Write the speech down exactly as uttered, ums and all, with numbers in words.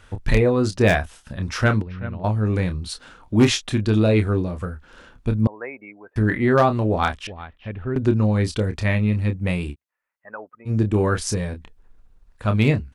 pale as death and trembling in all her limbs, wished to delay her lover. But Milady, with her ear on the watch, had heard the noise D'Artagnan had made, and opening the door said, "Come in."